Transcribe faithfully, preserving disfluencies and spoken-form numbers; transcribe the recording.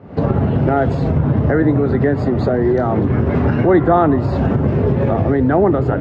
No, it's, everything goes against him. So he, um, what he done is, uh, I mean, no one does that.